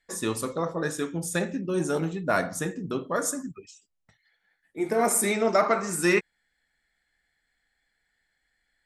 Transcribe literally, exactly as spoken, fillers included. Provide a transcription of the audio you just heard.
faleceu, só que ela faleceu com cento e dois anos de idade, cento e dois, quase cento e dois. Então, assim, não dá para dizer